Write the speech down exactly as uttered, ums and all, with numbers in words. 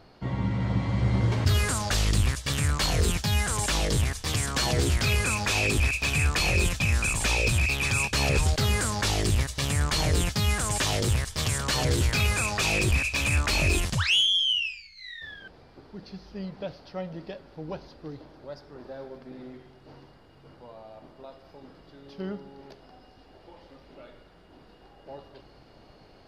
Which is the best train to get for Westbury? Westbury, that would be uh, platform two. Two. Portsmouth train. Portsmouth.